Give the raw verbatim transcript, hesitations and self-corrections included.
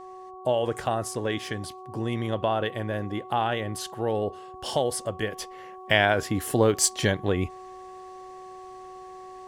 all the constellations gleaming about it, and then the eye and scroll pulse a bit as he floats gently.